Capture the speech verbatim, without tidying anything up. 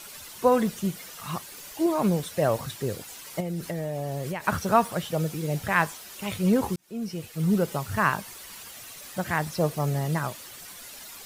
politiek ha- koehandelspel gespeeld. En uh, ja, achteraf, als je dan met iedereen praat, krijg je een heel goed inzicht van hoe dat dan gaat. Dan gaat het zo van, uh, nou,